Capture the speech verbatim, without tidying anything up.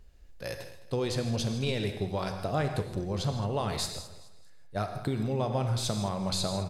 toi semmoisen mielikuvan, että aitopuu on samanlaista. Ja kyllä mulla vanhassa maailmassa on